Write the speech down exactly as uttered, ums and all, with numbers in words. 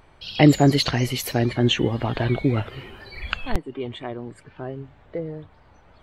einundzwanzig Uhr dreißig, zweiundzwanzig Uhr war dann Ruhe. Also die Entscheidung ist gefallen. Der